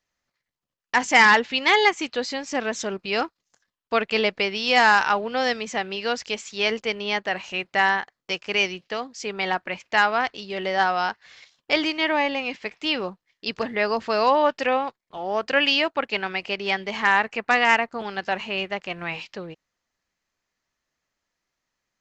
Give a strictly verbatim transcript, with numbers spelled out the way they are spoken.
O sea, al final la situación se resolvió porque le pedí a, a uno de mis amigos que si él tenía tarjeta de crédito, si me la prestaba y yo le daba el dinero a él en efectivo. Y pues luego fue otro, otro lío porque no me querían dejar que pagara con una tarjeta que no estuviera.